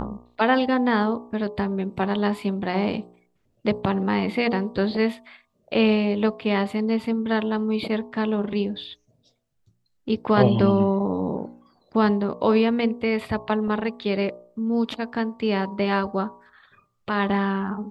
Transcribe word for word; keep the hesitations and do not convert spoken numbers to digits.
para el ganado, pero también para la siembra de, de palma de cera. Entonces, eh, lo que hacen es sembrarla muy cerca a los ríos. Y Oh, cuando, cuando obviamente esta palma requiere mucha cantidad de agua para